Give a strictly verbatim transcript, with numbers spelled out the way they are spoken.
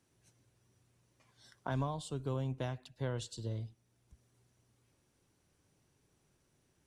I'm also going back to Paris today.